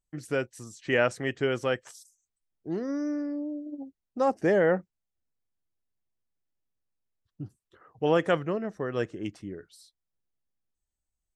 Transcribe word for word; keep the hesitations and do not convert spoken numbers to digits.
that she asked me to is like, mm, not there. Well, like I've known her for like eight years.